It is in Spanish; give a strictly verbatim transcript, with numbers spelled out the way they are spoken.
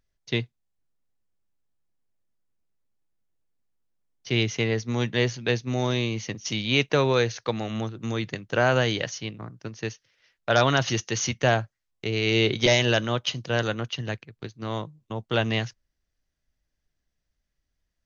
Sí, sí, sí, es muy, es, es muy sencillito, es como muy, muy de entrada y así, ¿no? Entonces, para una fiestecita eh, ya en la noche, entrada a la noche en la que pues no, no planeas.